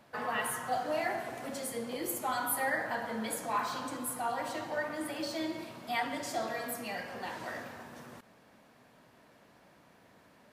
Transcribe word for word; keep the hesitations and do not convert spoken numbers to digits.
Hourglass Footwear, which is a new sponsor of the Miss Washington Scholarship Organization and the Children's Miracle Network.